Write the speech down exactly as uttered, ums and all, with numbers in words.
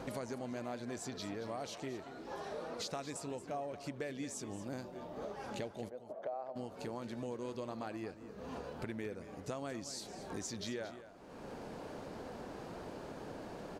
e fazer uma homenagem nesse dia. Eu acho que estar nesse local aqui belíssimo, né? Que é o Convento do Carmo, que é onde morou Dona Maria I. Então é isso, esse dia